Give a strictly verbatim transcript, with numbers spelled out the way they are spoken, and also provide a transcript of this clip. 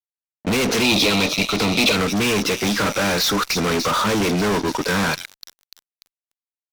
Need riigiametnikud on pidanud meediaga iga päev suhtlema juba hallil nõukogude ajal.